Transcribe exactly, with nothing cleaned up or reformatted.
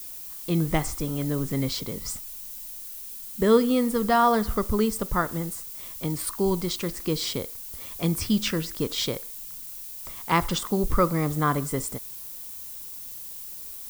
investing in those initiatives. Billions of dollars for police departments, and school districts get shit, and teachers get shit. After school programs not existent.